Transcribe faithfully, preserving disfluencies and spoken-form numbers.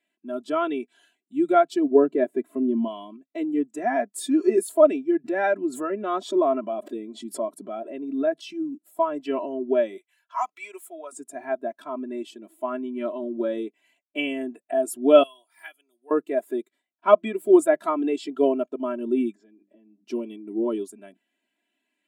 Now, Johnny, you got your work ethic from your mom, and your dad, too. It's funny. Your dad was very nonchalant about things you talked about, and he let you find your own way. How beautiful was it to have that combination of finding your own way and as well having the work ethic? How beautiful was that combination going up the minor leagues and, and joining the Royals in ninety?